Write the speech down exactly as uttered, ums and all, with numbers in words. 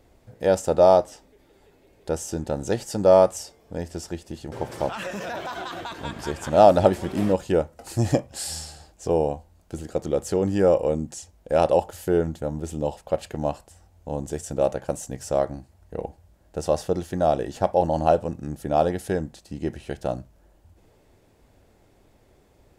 Erster Dart. Das sind dann sechzehn Darts, wenn ich das richtig im Kopf habe. Und sechzehn. Ah, und dann habe ich mit ihm noch hier. So, ein bisschen Gratulation hier. Und er hat auch gefilmt. Wir haben ein bisschen noch Quatsch gemacht. Und sechzehn Dart, da kannst du nichts sagen. Jo, das war's Viertelfinale. Ich habe auch noch ein Halb- und ein Finale gefilmt. Die gebe ich euch dann.